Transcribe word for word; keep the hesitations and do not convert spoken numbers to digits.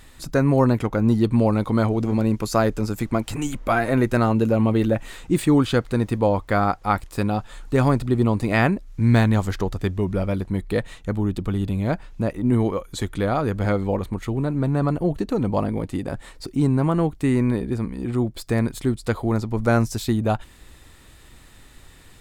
Så den morgonen klockan nio på morgonen kommer jag ihåg, då var man in på sajten så fick man knipa en liten andel där man ville. I fjol köpte ni tillbaka aktierna. Det har inte blivit någonting än, men jag har förstått att det bubblar väldigt mycket. Jag bor ute på Lidingö. Nej, nu cyklar jag, jag behöver vardagsmotionen. Men när man åkte tunnelbanan en gång i tiden, så innan man åkte in liksom, Ropsten, slutstationen, så på vänster sida